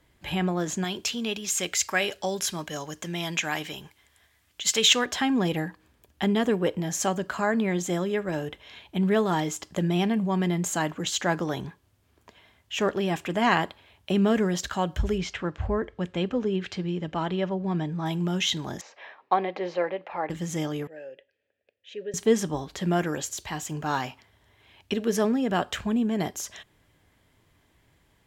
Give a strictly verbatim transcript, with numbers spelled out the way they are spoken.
Pamela's nineteen eighty-six gray Oldsmobile with the man driving. Just a short time later, another witness saw the car near Azalea Road and realized the man and woman inside were struggling. Shortly after that, a motorist called police to report what they believed to be the body of a woman lying motionless on a deserted part of Azalea Road. She was visible to motorists passing by. It was only about twenty minutes